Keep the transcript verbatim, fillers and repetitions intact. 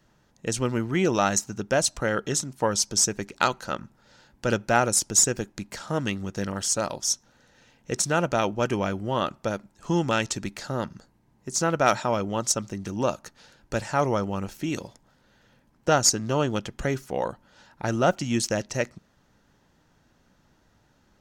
is when we realize that the best prayer isn't for a specific outcome, but about a specific becoming within ourselves. It's not about what do I want, but who am I to become? It's not about how I want something to look, but how do I want to feel? Thus, in knowing what to pray for, I love to use that technique